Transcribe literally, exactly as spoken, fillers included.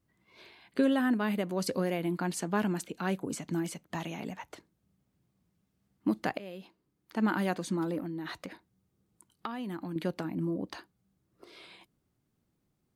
Kyllähän vaihdevuosioireiden kanssa varmasti aikuiset naiset pärjäilevät. Mutta ei, tämä ajatusmalli on nähty. Aina on jotain muuta.